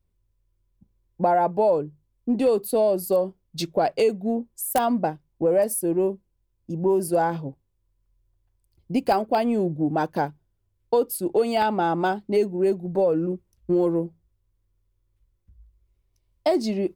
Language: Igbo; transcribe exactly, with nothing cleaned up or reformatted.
gbara bọọlụ, ndị otu ọzọ jikwa egwu samba were soro igbe ozu ahụ dịka nkwanye ùgwù maka otu onye ama ama n'egwuregwu bọọlụ nwụrụ. E jiri